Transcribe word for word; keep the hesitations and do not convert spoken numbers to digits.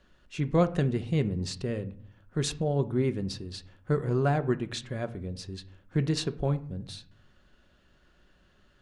She brought them to him instead, her small grievances, her elaborate extravagances, her disappointments.